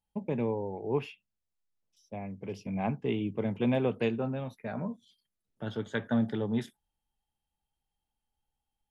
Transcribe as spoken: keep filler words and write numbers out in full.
Pero, uff, o sea, impresionante. Y por ejemplo, en el hotel donde nos quedamos, pasó exactamente lo mismo.